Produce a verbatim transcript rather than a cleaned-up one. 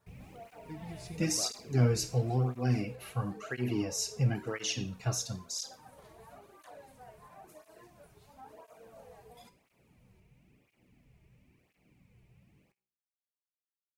This goes a long way from previous immigration customs.